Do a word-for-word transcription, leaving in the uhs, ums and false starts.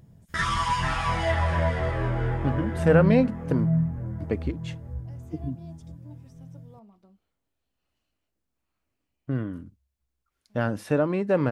Hı hı. Seramiğe gittim. Peki hiç? E, seramiğe hiç gitme fırsatı bulamadım. Hmm. Yani seramiği de